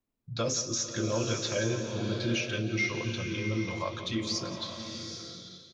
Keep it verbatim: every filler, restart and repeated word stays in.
Das ist genau der Teil, wo mittelständische Unternehmen noch aktiv sind.